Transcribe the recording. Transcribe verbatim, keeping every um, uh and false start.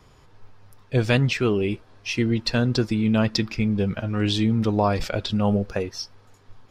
Eventually, she returned to the United Kingdom and resumed life at a normal pace.